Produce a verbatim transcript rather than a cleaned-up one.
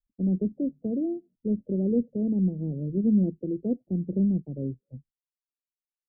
En aquesta història, les troballes queden amagades i és en l'actualitat que en tornen a aparèixer.